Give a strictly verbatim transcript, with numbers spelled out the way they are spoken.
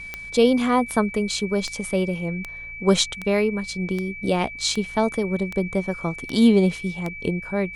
Jane had something she wished to say to him, wished very much indeed, yet she felt it would have been difficult even if he had incurred